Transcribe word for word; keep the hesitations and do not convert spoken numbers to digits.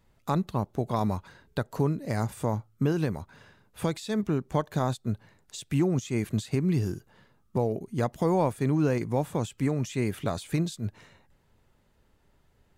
andre programmer, der kun er for medlemmer. For eksempel podcasten Spionchefens Hemmelighed, hvor jeg prøver at finde ud af, hvorfor spionchef Lars Findsen